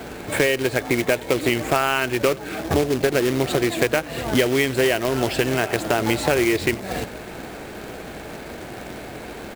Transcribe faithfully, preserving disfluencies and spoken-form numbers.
fet les activitats pels infants i tot, molt content, la gent molt satisfeta, i avui ens deia, no, el mossèn en aquesta missa, diguéssim,